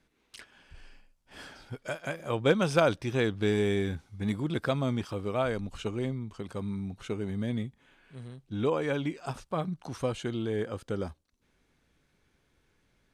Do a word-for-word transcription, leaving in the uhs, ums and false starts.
הרבה מזל, תראה, בניגוד לכמה מחבריי המוכשרים, חלקם מוכשרים ממני, לא היה לי אף פעם תקופה של אבטלה.